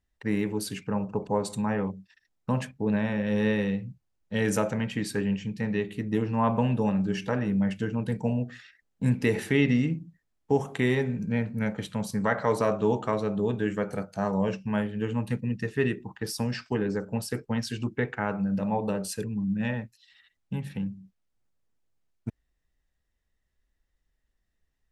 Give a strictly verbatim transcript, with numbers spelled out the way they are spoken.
criei vocês para um propósito maior. Então, tipo, né, é, é exatamente isso, a gente entender que Deus não abandona, Deus está ali, mas Deus não tem como interferir, porque, né, na questão assim, vai causar dor, causa dor, Deus vai tratar, lógico, mas Deus não tem como interferir, porque são escolhas, é consequências do pecado, né, da maldade do ser humano, né? Enfim.